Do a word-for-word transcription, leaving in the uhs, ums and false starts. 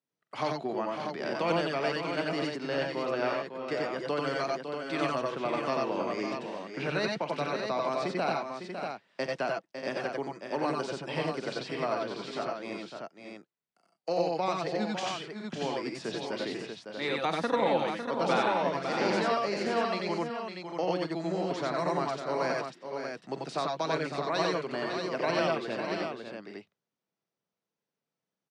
haukkuu vanhempia. Ja toinen, joka leikkii nätisti lehkoilla ja, ja toinen, joka dinosaurusilla taloa. Niin se reippaus tarkoittaa vaan sitä, että, että kun ollaan tässä henkisessä tilaisuudessa, niin, niin oo vaan se yksi puoli itsestäsi. Niin, ota se rooli. Ota se rooli. Ei se ole niin kuin oo joku muu, sä normaalisti olet, mutta sä oot paljon rajoittuneempi ja rajallisempi.